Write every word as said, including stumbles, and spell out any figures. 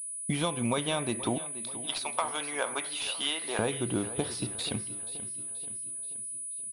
Usant du moyen des taux, ils sont parvenus à modifier les règles de perception.